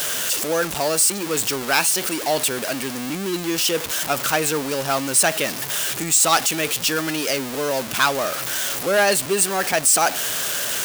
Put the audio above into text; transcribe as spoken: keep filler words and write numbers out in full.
Foreign policy was drastically altered under the new leadership of Kaiser Wilhelm the Second, who sought to make Germany a world power. Whereas Bismarck had sought